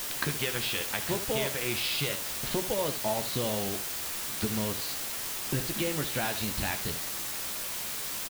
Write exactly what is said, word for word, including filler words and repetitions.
Could give a shit. I could football, give a shit. Football is also the most... It's a game of strategy and tactics.